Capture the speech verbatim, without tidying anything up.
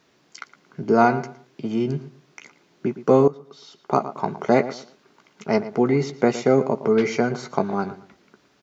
Blanc Inn, People's Park Complex and Police Special Operations Command.